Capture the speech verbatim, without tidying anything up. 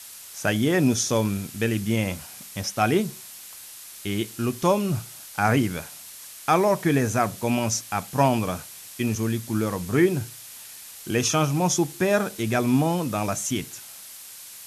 Ça y est, nous sommes bel et bien installés et l'automne arrive. Alors que les arbres commencent à prendre une jolie couleur brune, les changements s'opèrent également dans l'assiette.